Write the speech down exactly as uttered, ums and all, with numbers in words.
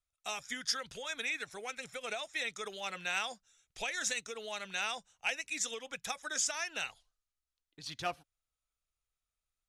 uh, future employment either. For one thing, Philadelphia ain't going to want him now. Players ain't going to want him now. I think he's a little bit tougher to sign now. Is he tough?